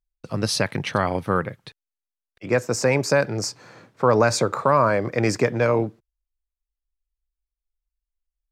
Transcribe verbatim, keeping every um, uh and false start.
on the second trial verdict. He gets the same sentence for a lesser crime, and he's getting no